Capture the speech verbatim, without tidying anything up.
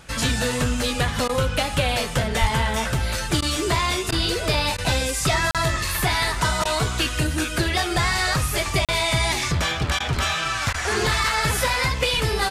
自分に魔法かけたらイマジネーションさあ大きく膨らませて